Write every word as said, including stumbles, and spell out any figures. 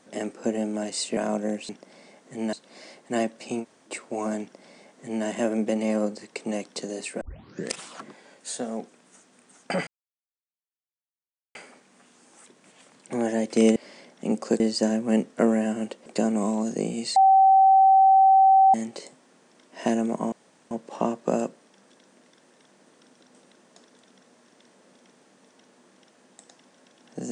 and put in my routers, and, and I pinged one, and I haven't been able to connect to this router. So what I did and clicked is I went around, done all of these, and had them all, all pop up.